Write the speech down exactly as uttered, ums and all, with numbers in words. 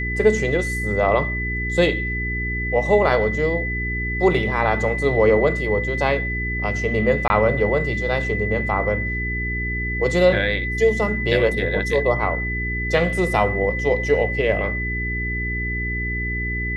这个群就死了咯。所以我后来我就不理他了。总之我有问题我就在啊、呃、群里面发文，有问题就在群里面发文。我觉得就算别人不做都好，这样至少我做就 OK 了。